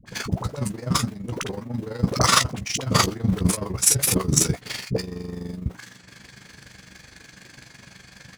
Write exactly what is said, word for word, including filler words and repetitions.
הוא כתב ביחד עם דוקטור אלמוג בארץ אחת משני החולים דבר לספר הזה.